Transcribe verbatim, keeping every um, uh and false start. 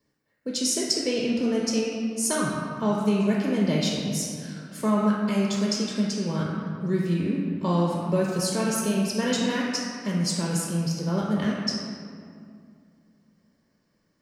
which is said to be implementing some of the recommendations from a twenty twenty-one review of both the Strata Schemes Management Act and the Strata Schemes Development Act.